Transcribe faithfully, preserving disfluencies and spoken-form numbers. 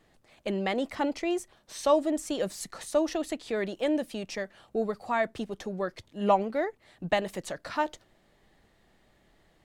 In many countries, solvency of social security in the future will require people to work longer, benefits are cut,